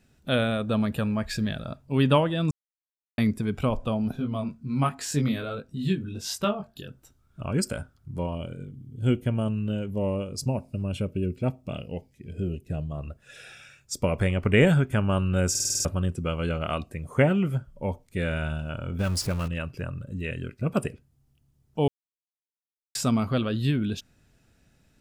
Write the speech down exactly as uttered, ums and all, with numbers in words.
eh, där man kan maximera. Och i dagens tänkte vi prata om hur man maximerar julstöket. Ja, just det. Vad, hur kan man vara smart när man köper julklappar och hur kan man spara pengar på det? Hur kan man så att man inte behöver göra allting själv och eh, vem ska man egentligen ge julklappar till? Och maxar man själva jul